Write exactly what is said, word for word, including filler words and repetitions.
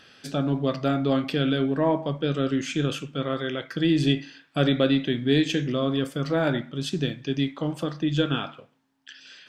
Stanno guardando anche all'Europa per riuscire a superare la crisi, ha ribadito invece Gloria Ferrari, presidente di Confartigianato.